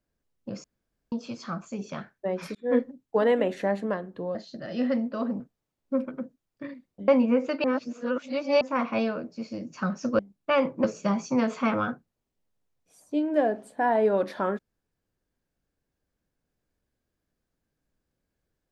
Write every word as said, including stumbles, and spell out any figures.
有兴趣去尝试一下。对，其实国内美食还是蛮多的。是的，有很多很那你在这边其实这些菜还有就是尝试过，但有其他新的菜吗？新的菜有尝